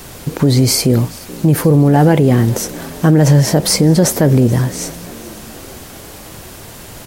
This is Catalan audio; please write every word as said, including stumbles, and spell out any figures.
oposició, ni formular variants, amb les excepcions establides.